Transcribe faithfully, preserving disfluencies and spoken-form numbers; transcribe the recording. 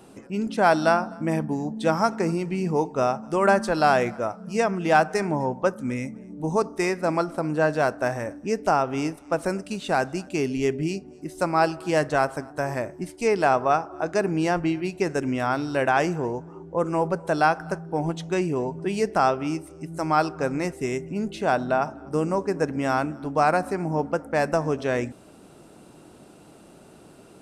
इंशाअल्लाह महबूब जहाँ कहीं भी होगा दौड़ा चला आएगा। ये अमलियात मोहब्बत में बहुत तेज अमल समझा जाता है। ये तावीज़ पसंद की शादी के लिए भी इस्तेमाल किया जा सकता है। इसके अलावा अगर मियाँ बीवी के दरमियान लड़ाई हो और नौबत तलाक तक पहुंच गई हो तो ये तावीज़ इस्तेमाल करने से इंशाअल्लाह दोनों के दरमियान दोबारा से मोहब्बत पैदा हो जाएगी।